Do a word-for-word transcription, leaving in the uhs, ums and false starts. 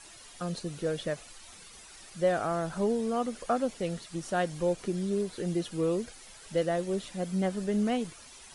answered Joseph. "There are a whole lot of other things beside balky mules in this world that I wish had never been made."